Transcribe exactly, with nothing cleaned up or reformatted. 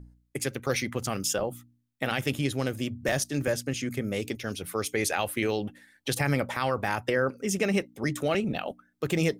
except the pressure he puts on himself. And I think he is one of the best investments you can make in terms of first base, outfield, just having a power bat there. Is he going to hit three twenty? No. But can he hit